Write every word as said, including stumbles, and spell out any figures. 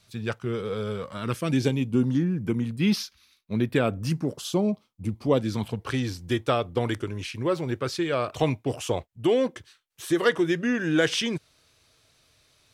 C'est-à-dire qu'à euh, la fin des années deux mille, deux mille dix, on était à dix pour cent du poids des entreprises d'État dans l'économie chinoise. On est passé à trente pour cent. Donc, c'est vrai qu'au début, la Chine...